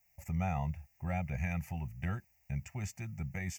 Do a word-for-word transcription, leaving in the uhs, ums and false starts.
off the mound, grabbed a handful of dirt, and twisted the base